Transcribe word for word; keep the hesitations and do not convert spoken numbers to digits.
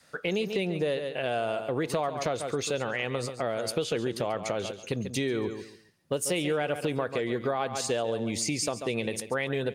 For anything that uh, a retail arbitrage person or Amazon, or especially retail arbitrage, can do, let's say you're at a flea market or your garage sale and you see something and it's brand new in the